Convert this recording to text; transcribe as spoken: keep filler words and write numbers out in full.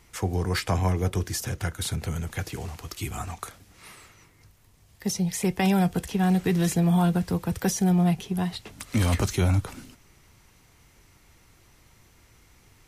Fogorvosta hallgató, tisztelettel köszöntöm Önöket, jó napot kívánok! Köszönjük szépen, jó napot kívánok, üdvözlöm a hallgatókat, köszönöm a meghívást! Jó napot kívánok!